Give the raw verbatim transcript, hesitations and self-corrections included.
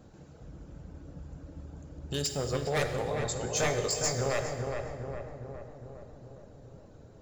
Песня заплакала, настучал, расцвела.